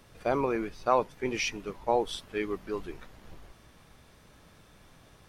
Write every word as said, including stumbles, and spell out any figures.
family without finishing the house they were building.